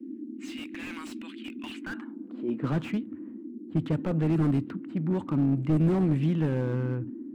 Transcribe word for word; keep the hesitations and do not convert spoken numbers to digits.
c'est quand même un sport qui est hors stade, qui est gratuit, qui est capable d'aller dans des tout petits bourgs comme d'énormes villes euh,